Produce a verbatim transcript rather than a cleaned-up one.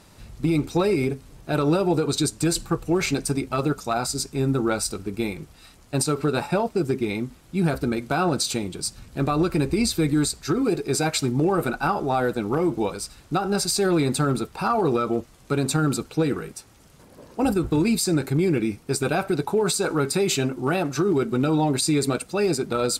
being played at a level that was just disproportionate to the other classes in the rest of the game. And so for the health of the game, you have to make balance changes. And by looking at these figures, Druid is actually more of an outlier than Rogue was, not necessarily in terms of power level, but in terms of play rate. One of the beliefs in the community is that after the core set rotation, Ramp Druid would no longer see as much play as it does